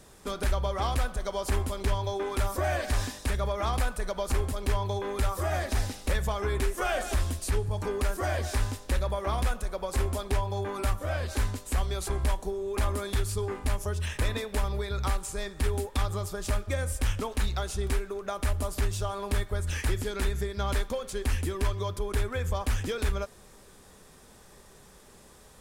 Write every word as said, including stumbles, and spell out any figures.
No, take up a ram and take up a soup and go and go hula. Fresh. Take up a ram and take up a soup and go and go hula. Fresh. If I ready, fresh. Super cool and fresh. Take up a ram and take up a soup and go and go hula. Fresh. From your super cool and run your super fresh. Anyone will accept you as a special guest. No, he and she will do that at a special request. If you live in the country, you run go to the river. You live in a